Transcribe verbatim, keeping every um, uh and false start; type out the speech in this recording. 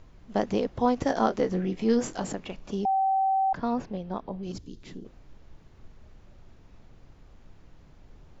but they pointed out that the reviews are subjective. Accounts may not always be true.